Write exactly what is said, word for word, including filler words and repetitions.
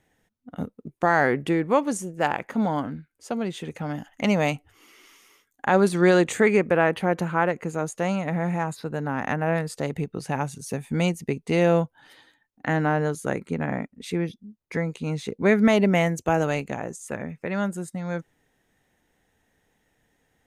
Uh, bro, dude, what was that? Come on. Somebody should have come out. Anyway, I was really triggered, but I tried to hide it because I was staying at her house for the night, and I don't stay at people's houses. So for me, it's a big deal. And I was like, you know, she was drinking and shit. We've made amends, by the way, guys. So if anyone's listening, we've